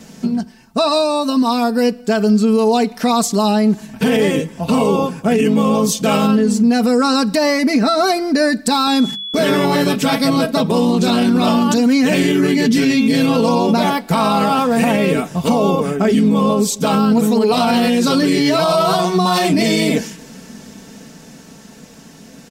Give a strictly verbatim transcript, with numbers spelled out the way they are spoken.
Oh, the Margaret Evans of the White Cross Line. Hey, ho, are you most done? Is never a day behind her time. Clear away the track and let the bull giant run to me. Hey, rig-a-jig in a low back car. Hey, ho, are you most done with Liza Lee on my knee?